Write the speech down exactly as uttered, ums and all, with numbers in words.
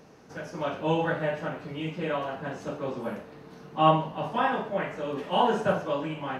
It's got so much overhead, trying to communicate, all that kind of stuff goes away. Um, a final point, so all this stuff is about lean mind.